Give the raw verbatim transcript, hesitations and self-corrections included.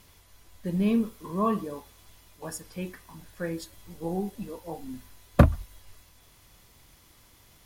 The name Rolyo was a take on the phrase "roll your own".